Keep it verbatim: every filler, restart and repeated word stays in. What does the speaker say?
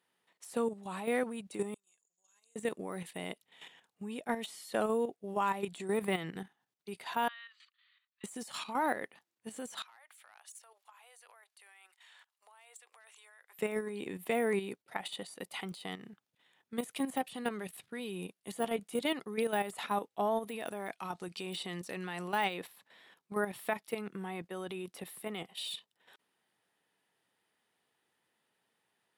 So why are we doing it? Why is it worth it? We are so why driven because this is hard. This is hard for us. So why is it worth doing? Why is it worth your very, very precious attention? Misconception number three is that I didn't realize how all the other obligations in my life were affecting my ability to finish.